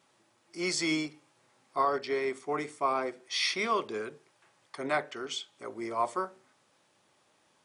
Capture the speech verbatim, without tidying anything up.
E Z R J forty-five shielded connectors that we offer.